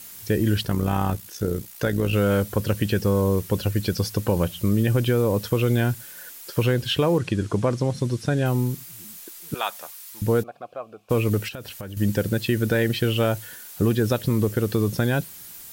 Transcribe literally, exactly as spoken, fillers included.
iluś tam lat, tego, że potraficie to, potraficie to stopować. Mi nie chodzi o, o tworzenie, tworzenie też laurki, tylko bardzo mocno doceniam lata, bo jednak naprawdę to, żeby przetrwać w internecie i wydaje mi się, że ludzie zaczną dopiero to doceniać,